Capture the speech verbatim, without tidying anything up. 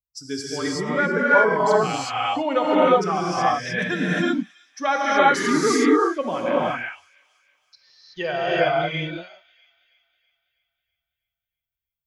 to this point. You have the Cardinals going up into the top ten, and then drafting a receiver. Come on now. Yeah, yeah, I mean,